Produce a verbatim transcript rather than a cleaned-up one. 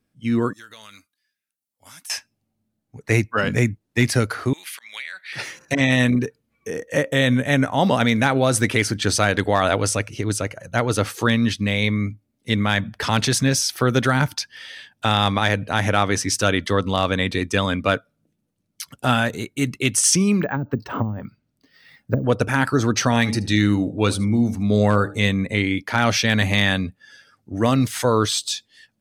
you are, you're going, what? They, right. they, they took who from where? And, and, and almost, I mean, that was the case with Josiah DeGuara. That was like, it was like, that was a fringe name in my consciousness for the draft. Um, I had, I had obviously studied Jordan Love and A J Dillon, but, uh, it, it seemed at the time that what the Packers were trying to do was move more in a Kyle Shanahan run first,